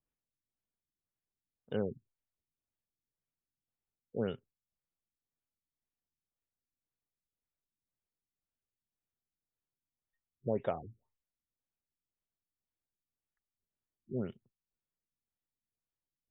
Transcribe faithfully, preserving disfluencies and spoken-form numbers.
うん、うん、ないか。うん。